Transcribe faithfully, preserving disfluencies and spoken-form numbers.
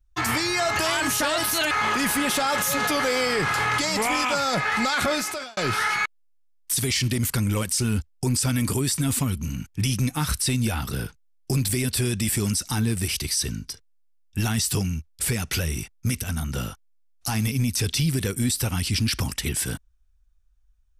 Wir den Schätzen, die Vier-Schanzentournee geht wow. wieder nach Österreich. Zwischen Wolfgang Loitzel und seinen größten Erfolgen liegen achtzehn Jahre und Werte, die für uns alle wichtig sind. Leistung, Fairplay, Miteinander. Eine Initiative der österreichischen Sporthilfe.